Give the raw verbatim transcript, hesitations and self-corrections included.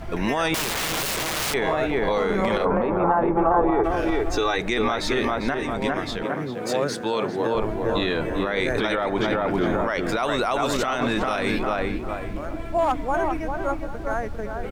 the one year, one year, or you know, maybe not even a whole year, to like get my shit, not even get my shit right, to explore the world. Yeah, right. Like, figure out what you got, right? Because I was, I was trying to like, like. What? Why did we get stuck with the guy?